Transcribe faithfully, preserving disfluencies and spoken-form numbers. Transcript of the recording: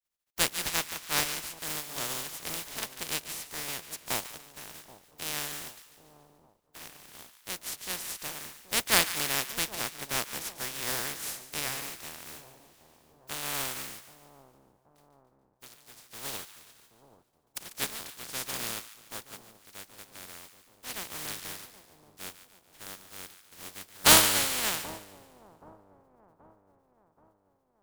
but you have the highs and the lows, and you have to experience both. And it's just, um, it drives me nuts. We've talked about this for years, and um,